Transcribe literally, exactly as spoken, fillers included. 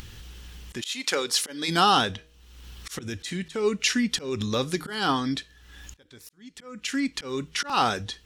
The she-toad's friendly nod. For the two-toed tree-toad loved the ground that the three-toed tree-toad trod.